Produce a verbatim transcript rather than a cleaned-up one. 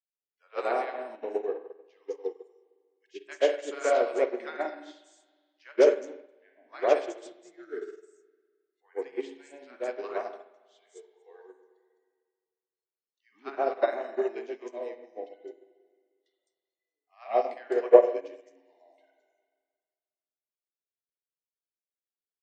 that I am Lord Jehovah, which exercise loving kindness, judgment, and righteousness in the earth. For these things I delight, saith the Lord. You hide behind religion all you want to. I don't care what religion you want to.